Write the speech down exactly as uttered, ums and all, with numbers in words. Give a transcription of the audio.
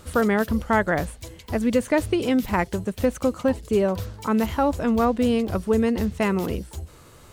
for American Progress as we discuss the impact of the fiscal cliff deal on the health and well-being of women and families.